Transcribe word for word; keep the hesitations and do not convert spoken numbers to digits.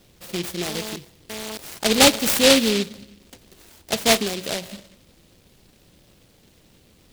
functionality. I would like to show you a fragment of